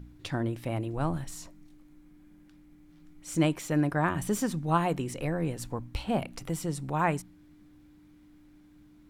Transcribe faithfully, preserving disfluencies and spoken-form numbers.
Attorney Fannie Willis. Snakes in the grass. This is why these areas were picked. This is why